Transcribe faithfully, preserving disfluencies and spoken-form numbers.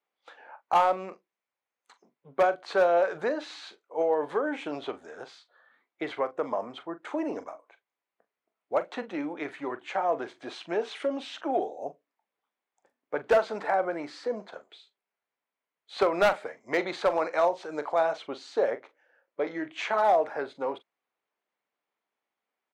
Um, but uh, this, or versions of this, is what the mums were tweeting about. What to do if your child is dismissed from school but doesn't have any symptoms. So nothing. Maybe someone else in the class was sick, but your child has no